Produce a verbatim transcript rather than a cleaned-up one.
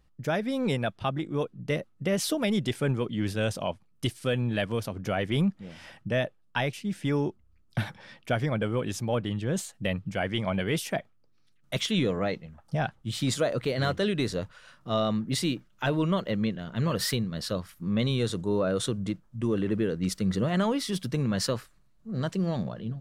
driving in a public road, there, there's so many different road users of different levels of driving yeah. that I actually feel driving on the road is more dangerous than driving on a racetrack. Actually, you're right. You know. Yeah. He's right. Okay, and mm. I'll tell you this. Uh, um, you see, I will not admit, uh, I'm not a saint myself. Many years ago, I also did do a little bit of these things, you know, and I always used to think to myself, nothing wrong, what, you know.